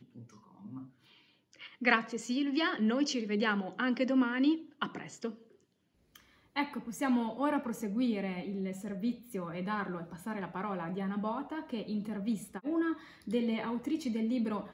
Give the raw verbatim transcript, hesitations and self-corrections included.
punto com. Grazie Silvia, noi ci rivediamo anche domani, a presto. Ecco, possiamo ora proseguire il servizio e darlo e passare la parola a Diana Bota, che intervista una delle autrici del libro